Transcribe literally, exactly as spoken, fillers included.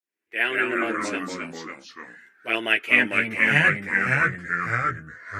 down in the mud zone, while my campaign had